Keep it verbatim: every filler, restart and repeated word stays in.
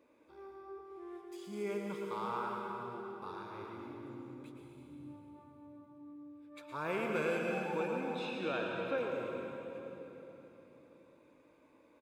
天寒白如皮，柴门闻犬吠。